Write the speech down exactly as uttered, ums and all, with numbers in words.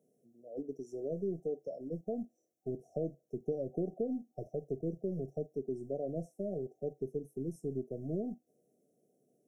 علبة الزبادي وتقعد تقلبهم وتحط كركم، هتحط كركم وتحط كزبرة ناشفة وتحط فلفل اسود وكمون